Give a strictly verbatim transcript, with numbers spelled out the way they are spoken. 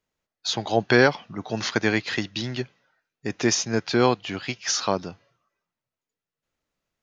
Son grand-père, le comte Frederick Riebing, était sénateur du Rijksraad.